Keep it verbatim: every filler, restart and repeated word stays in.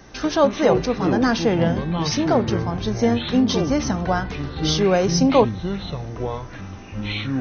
出售自有住房的纳税人与新购住房之间应直接相关，视为新购。